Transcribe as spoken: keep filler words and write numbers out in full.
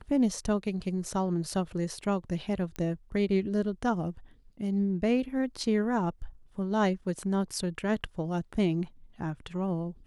Finished talking, King Solomon softly stroked the head of the pretty little dove, and bade her cheer up, for life was not so dreadful a thing after all.